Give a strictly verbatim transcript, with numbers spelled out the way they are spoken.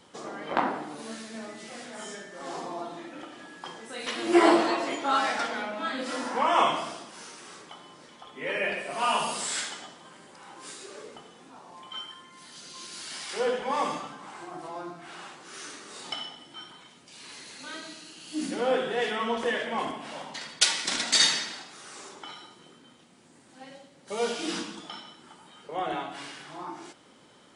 Good, come on. Come on, good, yeah, you're almost there, come on. Push. Come on now.